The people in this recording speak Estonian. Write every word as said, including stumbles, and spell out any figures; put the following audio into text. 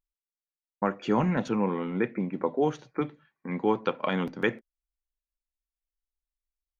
Marchionne sõnul on leping juba koostatud ning ootab ainult vet-